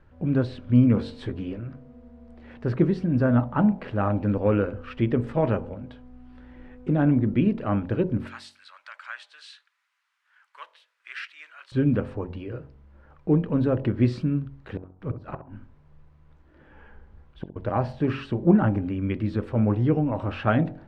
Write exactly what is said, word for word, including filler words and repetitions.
um das Minus zu gehen. Das Gewissen in seiner anklagenden Rolle steht im Vordergrund. In einem Gebet am dritten Fastensonntag heißt es: Gott, wir stehen als Sünder vor dir und unser Gewissen klagt uns an. So drastisch, so unangenehm mir diese Formulierung auch erscheint,